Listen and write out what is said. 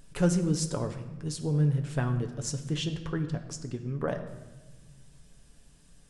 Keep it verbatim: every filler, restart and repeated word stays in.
Because he was starving, this woman had found it a sufficient pretext to give him bread.